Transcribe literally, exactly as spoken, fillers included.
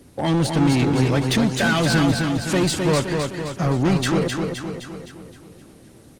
almost immediately, like two thousand Facebook uh, retweets.